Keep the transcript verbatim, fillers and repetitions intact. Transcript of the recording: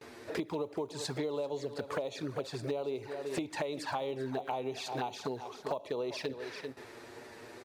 People reported severe levels of depression, which is nearly three times higher than the Irish national population.